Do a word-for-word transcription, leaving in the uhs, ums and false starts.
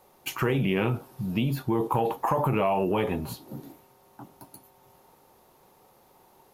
In Australia, these were called crocodile wagons.